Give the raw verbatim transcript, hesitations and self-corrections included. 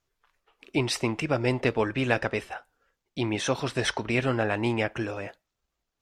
instintivamente volví la cabeza, y mis ojos descubrieron a la Niña Chloe.